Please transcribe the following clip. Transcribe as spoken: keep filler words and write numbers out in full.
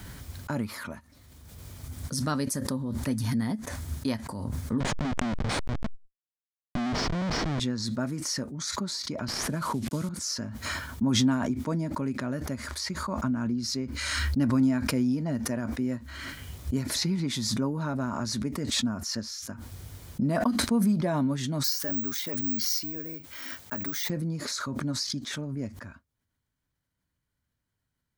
A rychle. Zbavit se toho teď hned? Jako Myslím si, že zbavit se úzkosti a strachu po roce, možná i po několika letech psychoanalýzy nebo nějaké jiné terapie, je příliš zdlouhavá a zbytečná cesta. Neodpovídá možnostem duševní síly a duševních schopností člověka.